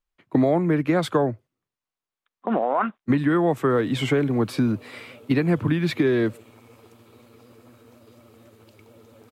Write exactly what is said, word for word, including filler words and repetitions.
Godmorgen, Mette Gjerskov. Godmorgen. Miljøordfører i Socialdemokratiet. I den her politiske